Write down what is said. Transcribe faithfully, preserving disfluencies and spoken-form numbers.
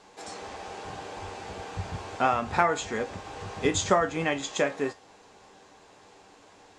um, power strip. It's charging. I just checked this.